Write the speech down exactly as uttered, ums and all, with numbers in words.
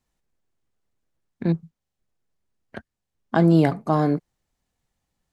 응. 아니, 약간